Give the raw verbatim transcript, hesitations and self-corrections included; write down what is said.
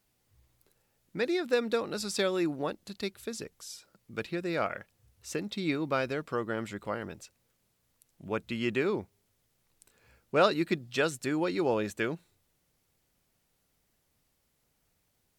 Many of them don't necessarily want to take physics, but here they are, sent to you by their program's requirements. What do you do? Well, you could just do what you always do.